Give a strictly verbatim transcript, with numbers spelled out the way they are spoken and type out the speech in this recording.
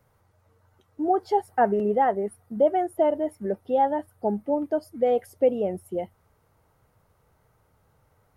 Muchas habilidades deben ser desbloqueadas con puntos de experiencia.